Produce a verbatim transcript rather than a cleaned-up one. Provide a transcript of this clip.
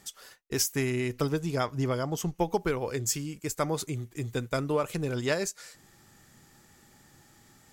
Este, tal vez diga, divagamos un poco, pero en sí estamos in, intentando dar generalidades.